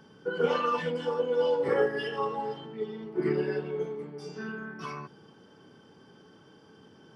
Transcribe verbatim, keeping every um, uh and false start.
I don't know where it all began.